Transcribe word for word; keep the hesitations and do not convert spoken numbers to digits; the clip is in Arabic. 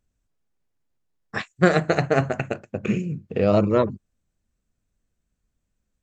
يا رب.